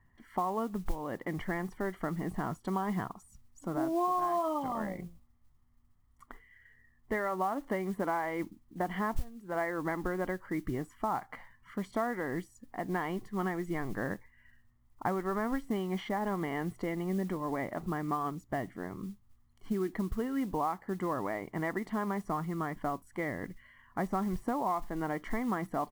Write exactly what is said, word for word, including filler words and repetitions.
followed the bullet and transferred from his house to my house. So that's Whoa. the backstory. There are a lot of things that I that happened that I remember that are creepy as fuck. For starters, at night when I was younger, I would remember seeing a shadow man standing in the doorway of my mom's bedroom. He would completely block her doorway, and every time I saw him I felt scared. I saw him so often that I trained myself